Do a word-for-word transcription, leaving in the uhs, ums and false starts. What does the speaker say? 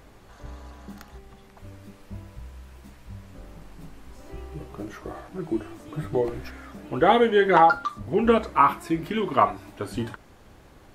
Ganz schwach. Na gut, bis morgen. Und da haben wir gehabt hundertachtzehn Kilogramm. Das sieht